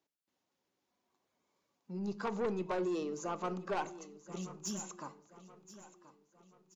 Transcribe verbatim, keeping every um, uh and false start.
Никого не болею за авангард, редиска.